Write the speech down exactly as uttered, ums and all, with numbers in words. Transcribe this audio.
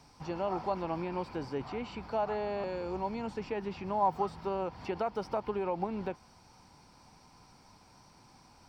Generalul Coandă în o mie nouă sute zece și care în o mie nouă sute șaizeci și nouă a fost cedată statului român de